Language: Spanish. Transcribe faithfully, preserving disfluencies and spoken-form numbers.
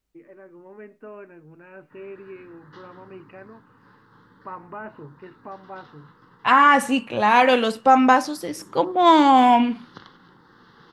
En algún momento, en alguna serie o un programa mexicano, pambazo, ¿qué es pambazo? Ah, sí, claro, los pambazos es como,